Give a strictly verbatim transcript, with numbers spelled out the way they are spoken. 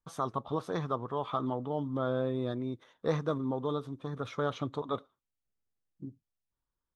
اسال. طب خلاص اهدى بالراحه الموضوع ما- يعني اهدى من الموضوع، لازم تهدى شويه عشان تقدر.